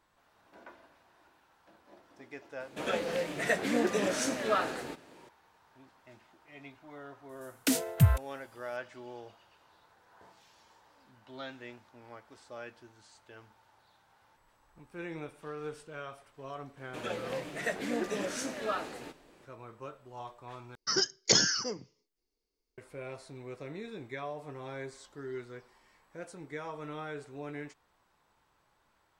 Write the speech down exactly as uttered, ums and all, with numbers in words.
to get that. And anywhere where I want a gradual blending from like the side to the stem. I'm fitting the furthest aft bottom panel now. Got my butt block on there. I fastened with, I'm using galvanized screws. I had some galvanized one inch